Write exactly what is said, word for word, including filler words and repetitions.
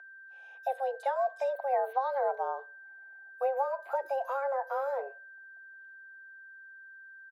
If we don't think we are vulnerable, we won't put the armor on.